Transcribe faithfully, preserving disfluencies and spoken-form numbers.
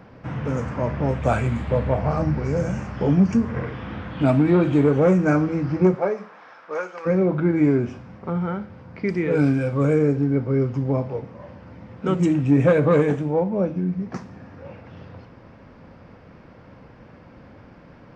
Papa-papahin, papahan boleh, kamu tu, namanya jerapah, namanya jerapah, orang orang curious. Aha, curious. Jerapah, jerapah tu apa? No, jerapah tu apa?